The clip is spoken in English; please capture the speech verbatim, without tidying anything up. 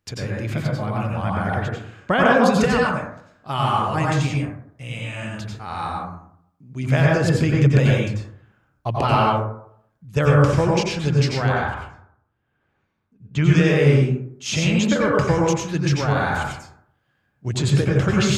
today. today defensive linemen and linebackers. Brad Holmes is down there, uh, Lions G M. And um, we've had this big debate about their approach to the draft. Do they change their approach to the draft, which has been pretty